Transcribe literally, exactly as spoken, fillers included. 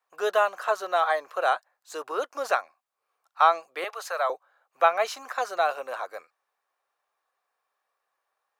गोदान खाजोना आयेनफोरा जोबोद मोजां। आं बे बोसोराव बाङाइसिन खाजोना होनो हागोन।